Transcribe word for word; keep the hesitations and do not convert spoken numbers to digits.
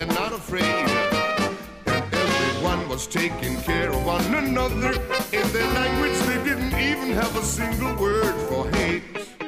and not afraid. And everyone was taking care of one another. In their language they didn't even have a single word for hate.